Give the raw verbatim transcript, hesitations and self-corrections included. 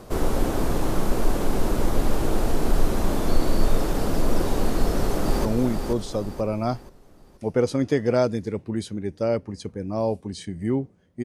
Em todo o estado do Paraná, uma operação integrada entre a Polícia Militar, a Polícia Penal, a Polícia Civil e